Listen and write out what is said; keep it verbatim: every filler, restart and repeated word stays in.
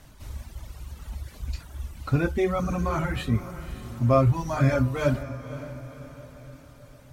Could it be Ramana Maharshi, about whom I had read